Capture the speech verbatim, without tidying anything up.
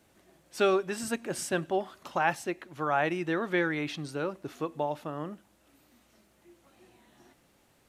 So this is like a simple, classic variety. There were variations, though. The football phone.